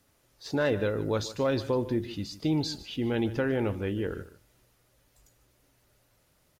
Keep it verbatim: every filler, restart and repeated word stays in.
Snyder was twice voted his team's Humanitarian of the Year.